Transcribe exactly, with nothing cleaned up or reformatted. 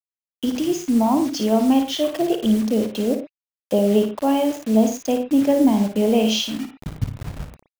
It is more geometrically intuitive, though requires less technical manipulation.